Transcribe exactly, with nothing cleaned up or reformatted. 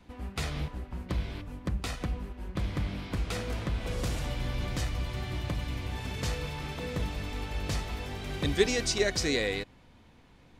NVIDIA T X A A